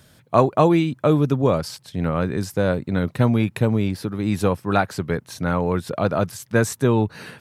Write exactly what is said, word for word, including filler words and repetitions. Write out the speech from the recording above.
Are, are we over the worst? You know, is there, you know, can we can we sort of ease off, relax a bit now, or is, are, are there still